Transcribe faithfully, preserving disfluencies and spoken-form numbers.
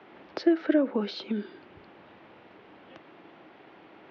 цифра восемь